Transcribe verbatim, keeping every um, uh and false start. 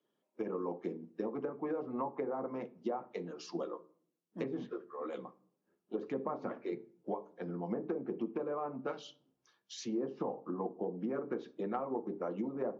pero lo que tengo que tener cuidado es no quedarme ya en el suelo. Ese es el problema. Entonces, ¿qué pasa? Que en el momento en que tú te levantas, si eso lo conviertes en algo que te ayude a